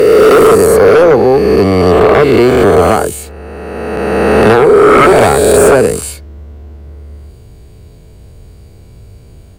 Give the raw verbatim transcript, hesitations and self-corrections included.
Settings.